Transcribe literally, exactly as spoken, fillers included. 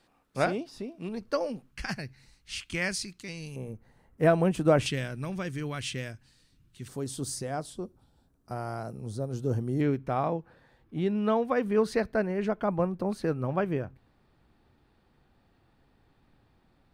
Né? Sim, sim. Então, cara, esquece quem é amante do axé. Não vai ver o axé que foi sucesso ah, nos anos dois mil e tal, e não vai ver o sertanejo acabando tão cedo. Não vai ver.